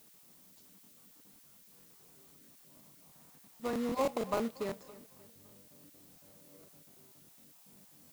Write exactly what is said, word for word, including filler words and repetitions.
ваниловый банкет